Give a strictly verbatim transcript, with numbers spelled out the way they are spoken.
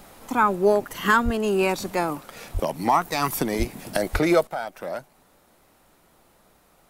walked how many years ago? Well, Mark Antony and Cleopatra